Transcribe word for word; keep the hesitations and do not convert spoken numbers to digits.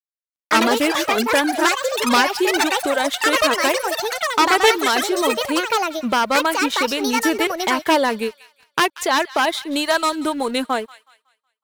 আমাদের সন্তানরা মার্কিন যুক্তরাষ্ট্রে থাকায় আমাদের মাঝে মধ্যে বাবা মা হিসেবে নিজেদের একা লাগে আর চারপাশ নিরানন্দ মনে হয়।